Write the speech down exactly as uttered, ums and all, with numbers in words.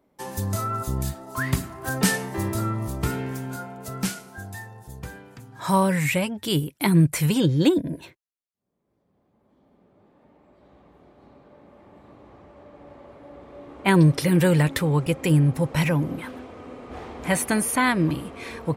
Har Reggie en tvilling? Äntligen rullar tåget in på perrongen. Hästen Sammy och